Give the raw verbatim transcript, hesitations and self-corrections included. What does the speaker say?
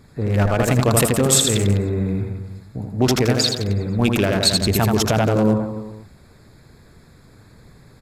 eh, aparecen conceptos, eh, búsquedas eh, muy claras. Empiezan buscando